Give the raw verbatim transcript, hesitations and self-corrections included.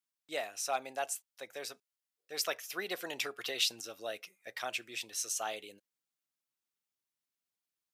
Yeah, so I mean, that's like there's a there's like three different interpretations of like a contribution to society, and